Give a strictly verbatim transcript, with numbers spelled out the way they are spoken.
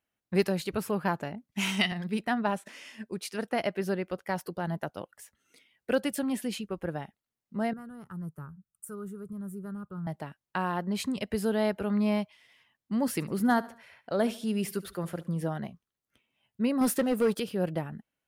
Vy to ještě posloucháte? Vítám vás u čtvrté epizody podcastu Planeta Talks. Pro ty, co mě slyší poprvé, moje jméno je Aneta, celoživotně nazývaná Planeta. A dnešní epizoda je pro mě, musím uznat, lehký výstup z komfortní zóny. Mým hostem je Vojtěch Jordán.